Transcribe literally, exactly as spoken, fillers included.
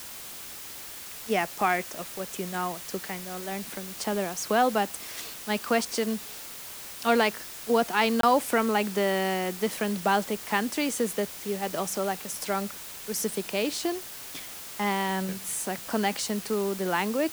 yeah, part of what you know to kind of learn from each other as well. But my question, or like what I know from like the different Baltic countries, is that you had also like a strong Russification and a connection to the language.